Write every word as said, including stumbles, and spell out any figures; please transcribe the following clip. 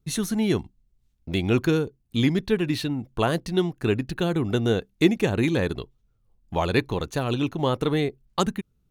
വിശ്വസനീയം! നിങ്ങൾക്ക് limited edition platinum credit card ഉണ്ടെന്ന് എനിക്കറിയില്ലായിരുന്നു. വളരെ കുറച്ച് ആളുകൾക്ക് മാത്രമേ അത് കി